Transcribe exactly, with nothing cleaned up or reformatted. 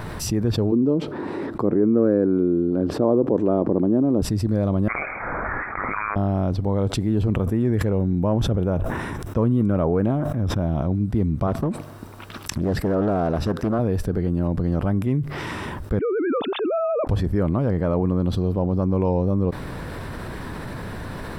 siete segundos corriendo el, el sábado por la, por la mañana, a las seis y media de la mañana. Ah, supongo que los chiquillos un ratillo y dijeron, vamos a apretar. Toñi, enhorabuena, o sea, un tiempazo. Ya has quedado la, la séptima de este pequeño, pequeño ranking, pero posición, ¿no? Ya que cada uno de nosotros vamos dándolo, dándolo.